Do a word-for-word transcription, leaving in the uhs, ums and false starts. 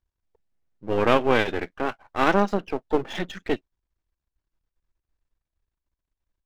뭐라고 해야 될까? 알아서 조금 해주겠,